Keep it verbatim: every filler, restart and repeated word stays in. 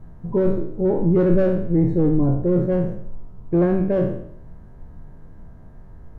o hierbas rizomatosas, plantas